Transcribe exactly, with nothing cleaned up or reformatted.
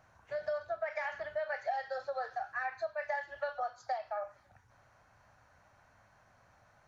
तो दो सौ पचास रुपए बच दो सौ बोलता आठ सौ पचास रुपए बचता अकाउंट।